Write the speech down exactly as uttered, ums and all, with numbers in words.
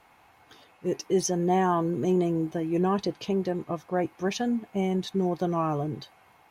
It is a noun meaning the United Kingdom of Great Britain and Northern Ireland.